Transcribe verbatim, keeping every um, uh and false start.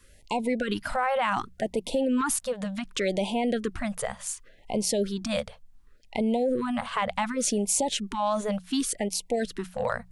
Everybody cried out that the king must give the victor the hand of the princess, and so he did. And no one had ever seen such balls and feasts and sports before.